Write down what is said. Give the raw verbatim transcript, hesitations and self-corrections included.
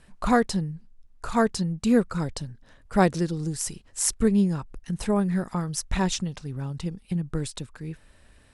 "Carton, Carton, dear Carton!" cried little Lucy, springing up and throwing her arms passionately round him in a burst of grief.